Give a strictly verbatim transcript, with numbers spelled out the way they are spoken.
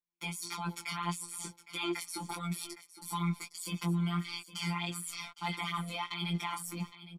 des Podcasts Denkzukunft vom Sedona Kreis. Heute haben wir einen Gast, einen